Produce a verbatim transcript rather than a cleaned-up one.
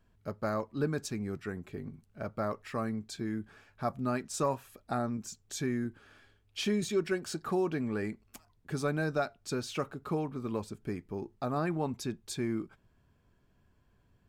about limiting your drinking, about trying to have nights off and to choose your drinks accordingly, because I know that uh, struck a chord with a lot of people. And I wanted to